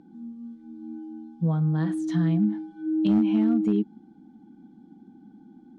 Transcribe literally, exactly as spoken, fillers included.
One last time. Inhale deep.